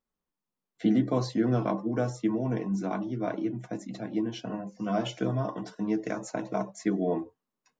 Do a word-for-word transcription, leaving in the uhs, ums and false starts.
Filippos jüngerer Bruder Simone Inzaghi war ebenfalls italienischer Nationalstürmer und trainiert derzeit Lazio Rom.